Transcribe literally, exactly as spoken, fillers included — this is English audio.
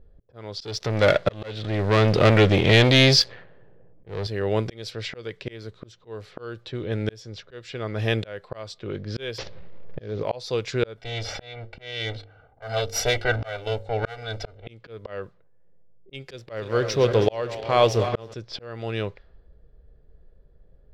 tunnel system that allegedly runs under the Andes. It goes here, one thing is for sure, the caves of Cusco referred to in this inscription on the Hendaye cross to exist. It is also true that these same caves are held sacred by local remnants of Inca by, Incas by virtue of the large piles of melted ceremonial